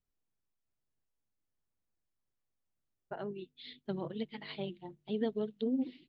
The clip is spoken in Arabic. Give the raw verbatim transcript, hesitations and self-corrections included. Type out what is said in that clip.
قوي. طب اقول لك على حاجه، عايزه برضو